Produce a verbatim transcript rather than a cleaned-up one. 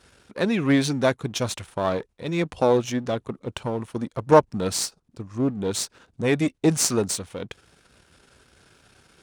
Any reason that could justify, any apology that could atone for the abruptness, the rudeness, nay, the insolence of it.